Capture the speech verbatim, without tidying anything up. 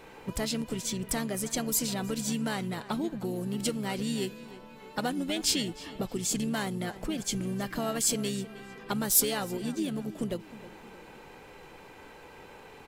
mutaje mukurikiye ibitangaze cyangwa se ijambo ry'Imana, ahubwo nibyo mwariye. Abantu benshi bakurikira Imana kubera ikintu runaka baba bakeneye. Amaso yabo yagiyemo gukunda